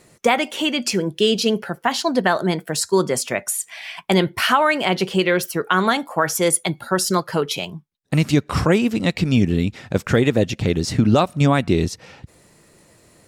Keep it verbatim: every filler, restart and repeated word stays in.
dedicated to engaging professional development for school districts and empowering educators through online courses and personal coaching. And if you're craving a community of creative educators who love new ideas,